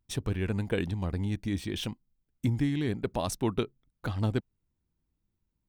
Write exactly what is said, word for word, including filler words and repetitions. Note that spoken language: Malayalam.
വിദേശപര്യടനം കഴിഞ്ഞ് മടങ്ങിയെത്തിയ ശേഷം ഇന്ത്യയിലെ എന്റെ പാസ്പോട്ട് കാണാതെ